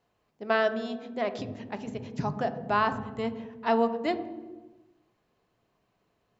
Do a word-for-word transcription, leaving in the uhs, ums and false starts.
Then mommy, then I keep I keep saying chocolate bars, then I will then